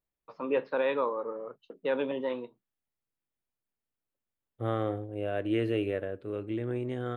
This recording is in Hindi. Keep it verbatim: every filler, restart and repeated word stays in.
मौसम भी अच्छा रहेगा और छुट्टियां भी मिल जाएंगी। हाँ यार, ये सही कह रहा है तू, अगले महीने हाँ